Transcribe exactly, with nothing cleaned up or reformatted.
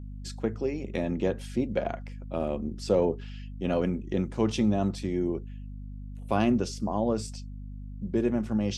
quickly and get feedback. Um, so, you know, in, in coaching them to find the smallest bit of information